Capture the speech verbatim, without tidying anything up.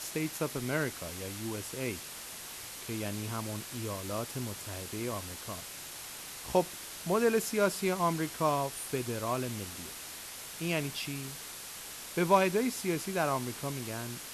States of America یا یو اس ای که یعنی همون ایالات متحده آمریکا. خب مدل سیاسی آمریکا فدرال ملیه. این یعنی چی؟ به واحدهای سیاسی در آمریکا میگن